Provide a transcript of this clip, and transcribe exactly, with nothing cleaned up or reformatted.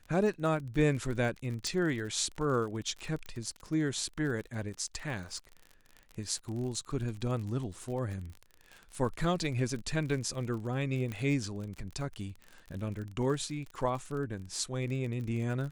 Had it not been for that interior spur which kept his clear spirit at its task, his schools could have done little for him, for counting his attendance under Riney and Hazel in Kentucky, and under Dorsey, Crawford, and Swaney in Indiana,